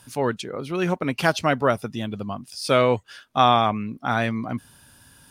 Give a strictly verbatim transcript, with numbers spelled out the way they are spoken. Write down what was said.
forward to. I was really hoping to catch my breath at the end of the month. So um, I'm I'm